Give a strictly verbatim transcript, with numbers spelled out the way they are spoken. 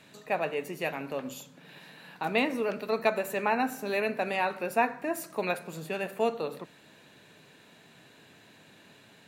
cavallets i gegantons. A més, durant tot el cap de setmana se celebren també altres actes, com l'exposició de fotos.